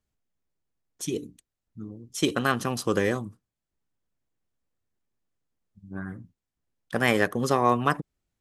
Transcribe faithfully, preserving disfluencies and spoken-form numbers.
Chị chị có nằm trong số đấy không? Đấy. Cái này là cũng do mắt